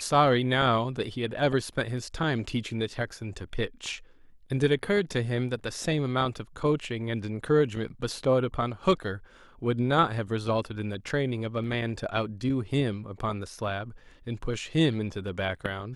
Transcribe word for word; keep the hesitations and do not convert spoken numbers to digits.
sorry now that he had ever spent his time teaching the Texan to pitch, and it occurred to him that the same amount of coaching and encouragement bestowed upon Hooker would not have resulted in the training of a man to outdo him upon the slab and push him into the background.